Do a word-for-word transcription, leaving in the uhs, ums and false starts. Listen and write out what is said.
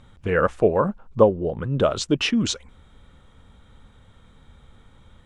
Therefore, the woman does the choosing.